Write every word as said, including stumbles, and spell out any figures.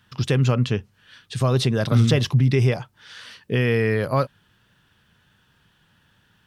skulle stemme sådan til, til Folketinget, at resultatet mm. skulle blive det her. Øh, og